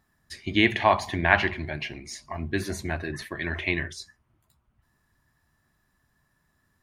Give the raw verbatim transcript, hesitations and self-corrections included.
He gave talks to magic conventions on business methods for entertainers.